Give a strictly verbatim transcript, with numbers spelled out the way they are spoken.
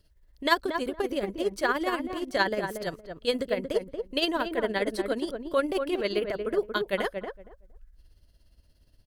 నాకు తిరుపతి అంటే చాలా అంటే చాలా ఇష్టం, ఎందుకంటే నేను అక్కడ నడుచుకొని కొండెక్కి వెళ్ళేటప్పుడు అక్కడ